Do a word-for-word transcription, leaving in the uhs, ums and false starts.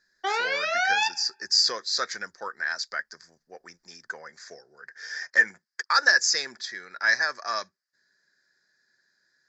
forward because it's it's so such an important aspect of what we need going forward. And on that same tune, I have a